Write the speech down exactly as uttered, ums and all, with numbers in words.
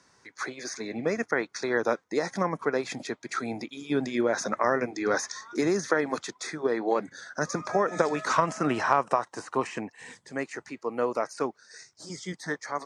previously, and he made it very clear that the economic relationship between the E U and the U S and Ireland and the U S, it is very much a two-way one, and it's important that we constantly have that discussion to make sure people know that. So he's due to travel